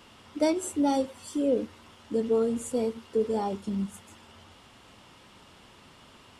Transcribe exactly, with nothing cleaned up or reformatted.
"There is life here," the boy said to the alchemist.